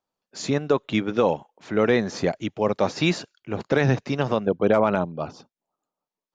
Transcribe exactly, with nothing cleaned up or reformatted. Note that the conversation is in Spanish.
siendo Quibdó, Florencia y Puerto Asís los tres destinos donde operaban ambas.